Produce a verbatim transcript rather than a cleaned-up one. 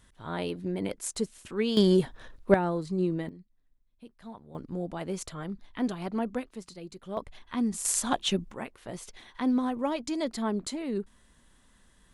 Five minutes to three, growled Newman. It can't want more by this time, and I had my breakfast at eight o'clock, and such a breakfast, and my right dinner time too.